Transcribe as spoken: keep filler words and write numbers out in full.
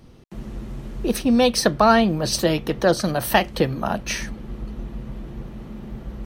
If he makes a buying mistake, it doesn't affect him much.